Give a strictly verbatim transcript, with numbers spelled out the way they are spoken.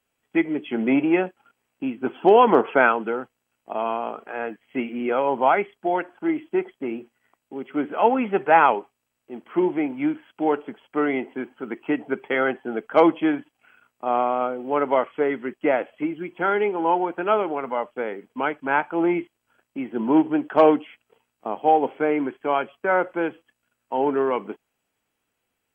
Signature Media. He's the former founder uh, and C E O of iSport three sixty, which was always about improving youth sports experiences for the kids, the parents, and the coaches. Uh, one of our favorite guests. He's returning along with another one of our faves, Mike McAleese. He's a movement coach, a Hall of Fame massage therapist, owner of the